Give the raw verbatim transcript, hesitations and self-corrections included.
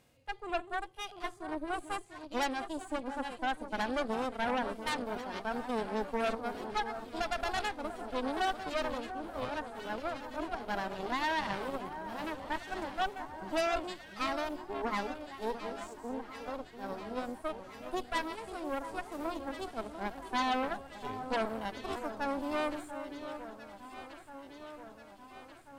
Porque hace unos meses la noticia que ya se estaba separando de Raúl Alejandro, cantante y recuerdo. Y la catalana parece que no pierde el tiempo y ahora se la voy a contar para velada a uno. Pasando con Jeremy Allen White, que es un actor estadounidense que también se divorció hace muy poquito, estaba casado con una actriz estadounidense.